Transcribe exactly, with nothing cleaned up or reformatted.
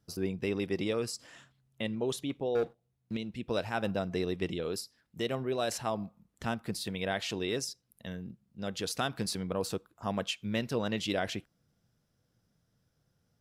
doing daily videos. And most people, I mean, people that haven't done daily videos, they don't realize how time consuming it actually is. And not just time consuming, but also how much mental energy it actually